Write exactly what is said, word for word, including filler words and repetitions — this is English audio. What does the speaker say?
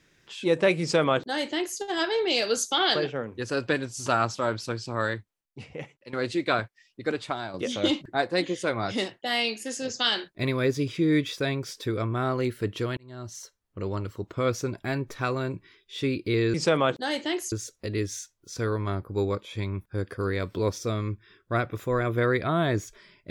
Yeah, thank you so much. No, thanks for having me. It was fun. Pleasure. Yes, it's been a disaster. I'm so sorry. Yeah. Anyways, you go. You got a child. Yeah. So. All right, thank you so much. Thanks. This was fun. Anyways, a huge thanks to Amali for joining us. What a wonderful person and talent she is. Thank you so much. No, thanks. It is so remarkable watching her career blossom right before our very eyes.